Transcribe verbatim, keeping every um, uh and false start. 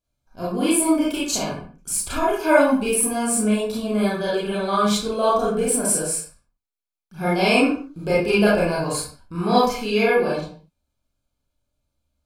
Who is in the kitchen, started her own business making and delivering lunch to local businesses. Her name, Betilda Penagos, moved here when